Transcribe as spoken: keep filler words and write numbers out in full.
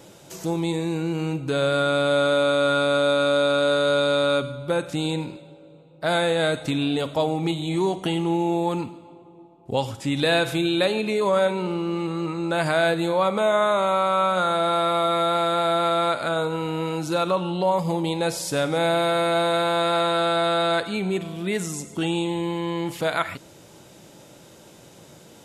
من دابة آيات لقوم يوقنون واختلاف الليل والنهار وما أنزل الله من السماء من رزق فأحيا